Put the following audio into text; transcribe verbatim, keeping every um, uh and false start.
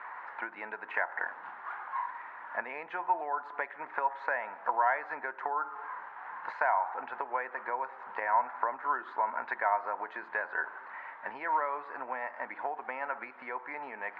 through the end of the chapter. And the angel of the Lord spake unto Philip, saying, Arise and go toward the south unto the way that goeth down from Jerusalem unto Gaza, which is desert. And he arose and went, and behold, a man of Ethiopian eunuch,